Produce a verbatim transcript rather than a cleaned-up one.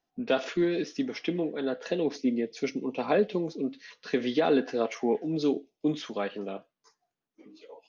Dafür ist die Bestimmung einer Trennungslinie zwischen Unterhaltungs- und Trivialliteratur umso unzureichender.